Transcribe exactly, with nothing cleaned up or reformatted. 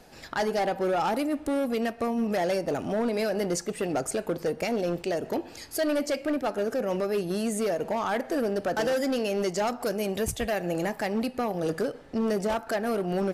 அதிகாரப்பூர்வ அறிவிப்பு, விண்ணப்பம், வலைதளம் மூணுமே வந்து டிஸ்கிரிப்ஷன் பாக்ஸில் கொடுத்துருக்கேன், லிங்க்ல இருக்கும். ஸோ நீங்கள் செக் பண்ணி பார்க்குறதுக்கு ரொம்பவே ஈஸியாக இருக்கும். அடுத்தது வந்து பார்த்தா, அதாவது நீங்கள் இந்த ஜாப்க்கு வந்து இன்ட்ரெஸ்டடாக இருந்தீங்கன்னா கண்டிப்பாக உங்களுக்கு இந்த ஜாப்க்கான ஒரு மூணு